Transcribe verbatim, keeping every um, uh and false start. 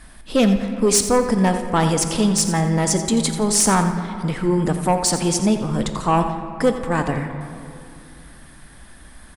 him who is spoken of by his kinsmen as a dutiful son, and whom the folks of his neighborhood call good brother.